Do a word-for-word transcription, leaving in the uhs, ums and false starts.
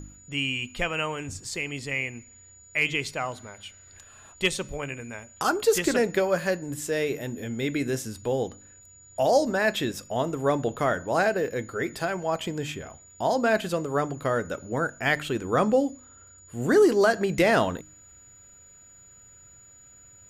the Kevin Owens, Sami Zayn, A J Styles match. Disappointed in that. I'm just Dis- going to go ahead and say, and, and maybe this is bold, all matches on the Rumble card, while I had a, a great time watching the show, all matches on the Rumble card that weren't actually the Rumble really let me down.